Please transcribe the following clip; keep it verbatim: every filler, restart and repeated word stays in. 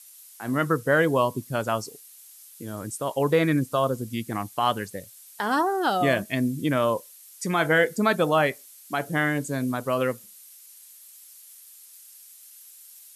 I remember very well because I was, you know, installed, ordained and installed as a deacon on Father's Day. Oh. Yeah. And, you know, to my very, to my delight, my parents and my brother